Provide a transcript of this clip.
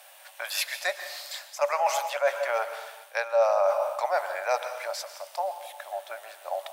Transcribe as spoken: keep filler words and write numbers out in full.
de discuter. Simplement, je dirais qu'elle a, quand même, elle est là depuis un certain temps, puisque en deux mille, entre